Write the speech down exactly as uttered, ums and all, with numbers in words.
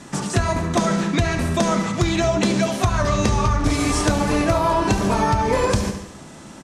South Park, Man Farm, we don't need no fire alarm. We started all the fires.